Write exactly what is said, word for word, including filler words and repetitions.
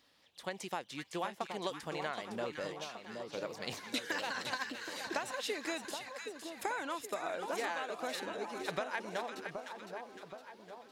twenty-five. Do you? Do I fucking look twenty-nine? No, bitch. Sorry, that was me. That's actually a good... Fair enough, though. That's yeah, a valid question. But I'm not...